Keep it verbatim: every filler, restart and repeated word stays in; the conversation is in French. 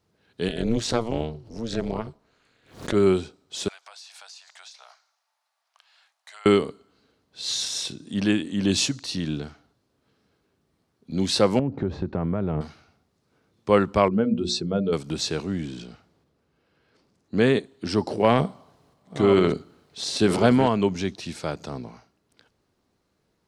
Et nous savons, vous et moi, que ce n'est pas si facile que cela. Que il est, il est subtil. Nous savons que c'est un malin. Paul parle même de ses manœuvres, de ses ruses. Mais je crois que c'est vraiment un objectif à atteindre.